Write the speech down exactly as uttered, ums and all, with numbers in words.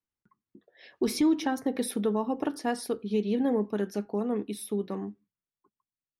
Усі учасники судового процесу є рівними перед законом і судом.